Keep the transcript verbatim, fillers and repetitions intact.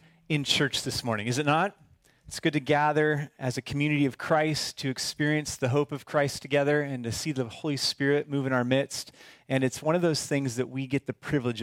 in church this morning, is it not? It's good to gather as a community of Christ, to experience the hope of Christ together and to see the Holy Spirit move in our midst. And it's one of those things that we get the privilege